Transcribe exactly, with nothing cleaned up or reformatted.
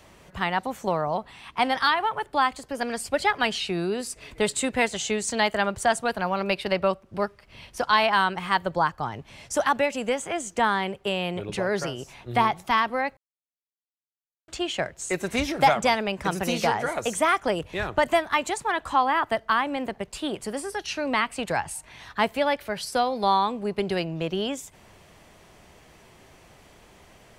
Pineapple floral. And then I went with black just because I'm going to switch out my shoes. There's two pairs of shoes tonight that I'm obsessed with, and I want to make sure they both work. So I um, have the black on. So Alberti, this is done in Little Jersey. Mm-hmm. That fabric. T-shirts. It's a t-shirt that fabric. Denim and Company it's a does. Dress. Exactly. Yeah. But then I just want to call out that I'm in the petite. So this is a true maxi dress. I feel like for so long we've been doing middies.